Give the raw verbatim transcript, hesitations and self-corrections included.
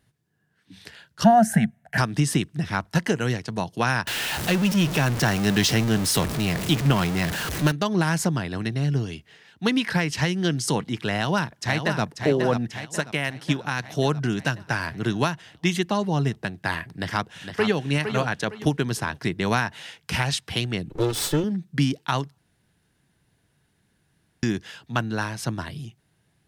ข้อสิบคำที่สิบนะครับถ้าเกิดเราอยากจะบอกว่าไอ้วิธีการจ่ายเงินโดยใช้เงินสดเนี่ยอีกหน่อยเนี่ยมันต้องล้าสมัยแล้วแน่ๆเลยไม่มีใครใช้เงินสดอีกแล้วอ่ะใช้แต่แบบโอนสแกน คิว อาร์ Code หรือต่างๆหรือว่า Digital Wallet ต่างๆนะครับประโยคนี้เราอาจจะพูดเป็นภาษาอังกฤษได้ว่า cash payment will soon be out คือมันล้าสมัย